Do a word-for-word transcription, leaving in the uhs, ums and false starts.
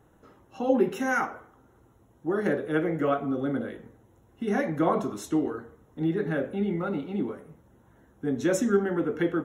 Holy cow! Where had Evan gotten the lemonade? He hadn't gone to the store, and he didn't have any money anyway. Then Jesse remembered the paper